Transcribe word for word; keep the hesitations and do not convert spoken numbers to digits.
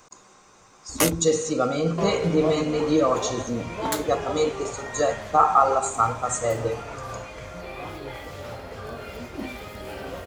Successivamente divenne diocesi, immediatamente soggetta alla Santa Sede.